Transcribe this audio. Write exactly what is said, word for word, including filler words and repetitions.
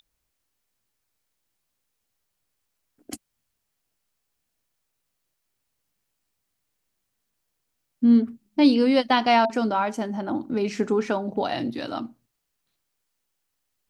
嗯，那一个月大概要挣多少钱才能维持住生活呀？你觉得？